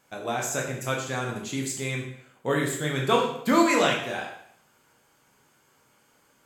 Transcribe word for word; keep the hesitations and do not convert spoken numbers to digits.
that last second touchdown in the Chiefs game, or you're screaming, "Don't do me like that."